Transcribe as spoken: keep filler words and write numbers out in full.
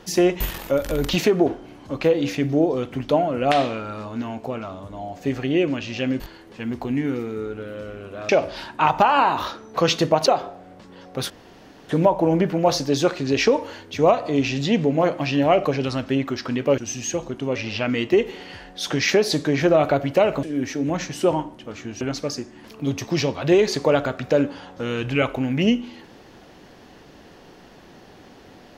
C'est euh, euh, qu'il fait beau. Ok, il fait beau euh, tout le temps. Là, euh, on est en quoi là? On est en février. Moi, j'ai jamais, jamais connu euh, le, la... À part quand j'étais parti là. Parce que moi, Colombie, pour moi, c'était sûr qu'il faisait chaud, tu vois. Et j'ai dit, bon, moi, en général, quand je vais dans un pays que je connais pas, je suis sûr que tout va, j'ai jamais été. Ce que je fais, c'est que je vais dans la capitale, quand je, au moins, je suis serein, tu vois, je sais bien se passer. Donc, du coup, j'ai regardé, c'est quoi la capitale euh, de la Colombie.